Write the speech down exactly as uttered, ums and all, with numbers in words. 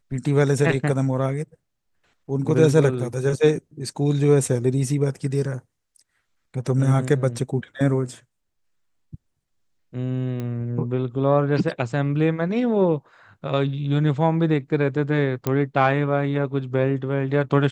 PT वाले sir एक कदम और आगे थे। उनको तो ऐसा बिल्कुल। लगता था जैसे स्कूल जो है सैलरी इसी बात की दे रहा है कि तुमने हम्म आके हम्म बच्चे कूटने हैं रोज। हम्म, तो बिल्कुल। और जैसे असेंबली में नहीं वो यूनिफॉर्म भी देखते रहते थे, थोड़ी टाई वाई या कुछ बेल्ट वेल्ट या थोड़े